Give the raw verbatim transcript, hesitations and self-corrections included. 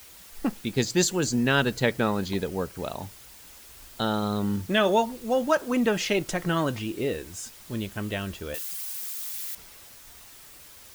because this was not a technology that worked well. Um, no, well, well, what window shade technology is, when you come down to it?